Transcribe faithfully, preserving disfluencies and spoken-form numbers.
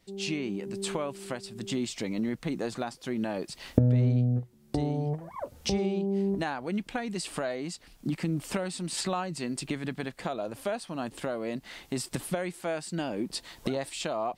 G at the twelfth fret of the G string, and you repeat those last three notes. B, D, G. Now, when you play this phrase, you can throw some slides in to give it a bit of colour. The first one I'd throw in is the very first note, the F sharp,